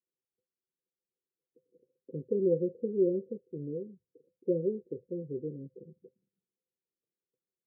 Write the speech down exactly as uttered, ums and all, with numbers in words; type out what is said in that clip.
Quand elle est retrouvée infortunée, Clarice change de lenteur.